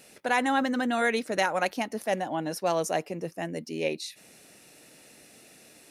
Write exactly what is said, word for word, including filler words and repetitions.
But I know I'm in the minority for that one. I can't defend that one as well as I can defend the D H.